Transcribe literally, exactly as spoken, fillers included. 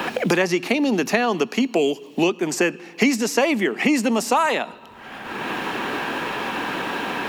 But as he came into town, the people looked and said, he's the Savior. He's the Messiah.